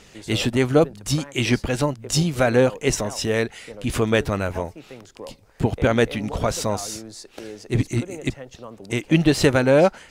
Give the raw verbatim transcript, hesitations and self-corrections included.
Et je développe dix et je présente dix valeurs essentielles qu'il faut mettre en avant pour permettre une croissance. Et, et, et, et une de ces valeurs,